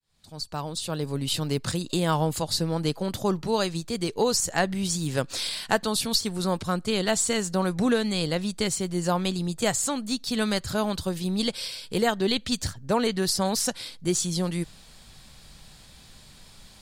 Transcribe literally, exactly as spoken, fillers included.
Transparence sur l'évolution des prix et un renforcement des contrôles pour éviter des hausses abusives. Attention, si vous empruntez l'A seize dans le Boulonnais, la vitesse est désormais limitée à cent dix kilomètres heure entre Vimille et l'aire de l'Épître dans les deux sens. Décision du